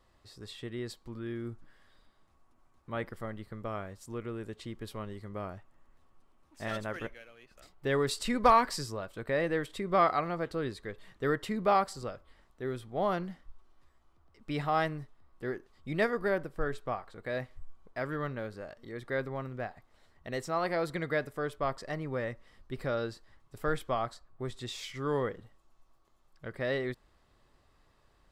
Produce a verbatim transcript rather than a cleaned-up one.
It's the shittiest blue microphone you can buy. It's literally the cheapest one you can buy. Sounds and I pretty good, at least, though. There was two boxes left, okay? There was two bo- I don't know if I told you this, Chris. There were two boxes left. There was one behind there. You never grab the first box, okay? Everyone knows that. You always grab the one in the back. And it's not like I was going to grab the first box anyway, because the first box was destroyed. Okay? It was